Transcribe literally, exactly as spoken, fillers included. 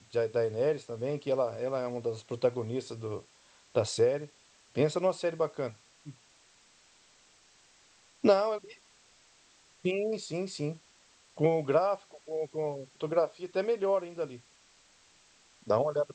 da Daenerys também, que ela, ela é uma das protagonistas do, da série. Pensa numa série bacana. Não, sim, sim, sim. Com o gráfico, com, com fotografia, até melhor ainda ali. Dá uma olhada.